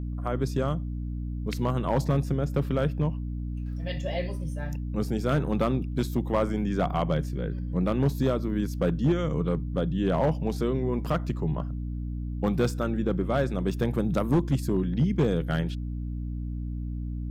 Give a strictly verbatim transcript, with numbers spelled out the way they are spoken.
halbes Jahr. Musst machen, Auslandssemester vielleicht noch. Eventuell, muss nicht sein. Muss nicht sein. Und dann bist du quasi in dieser Arbeitswelt. Mhm. Und dann musst du ja, so wie jetzt bei dir oder bei dir ja auch, musst du irgendwo ein Praktikum machen. Und das dann wieder beweisen. Aber ich denke, wenn da wirklich so Liebe reinsteht,